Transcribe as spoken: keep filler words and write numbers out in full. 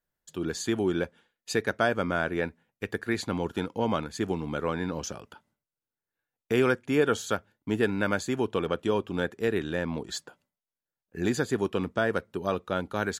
sivuille sekä päivämäärien että Krishnamurtin oman sivunumeroinnin osalta. Ei ole tiedossa, miten nämä sivut olivat joutuneet erilleen muista. Lisäsivut on päivätty alkaen